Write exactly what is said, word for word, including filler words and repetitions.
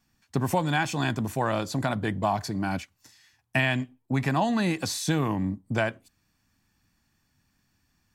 to perform the national anthem before a, some kind of big boxing match. And we can only assume that